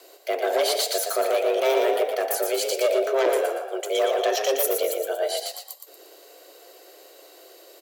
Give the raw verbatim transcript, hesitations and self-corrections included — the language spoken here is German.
Der Bericht des Kollegen Lehne gibt dazu wichtige Impulse und wir unterstützen diesen Bericht.